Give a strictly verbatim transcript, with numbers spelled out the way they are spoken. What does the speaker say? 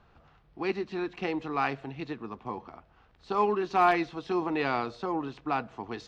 Waited till it came to life and hit it with a poker. Sold his eyes for souvenirs, sold his blood for whiskey.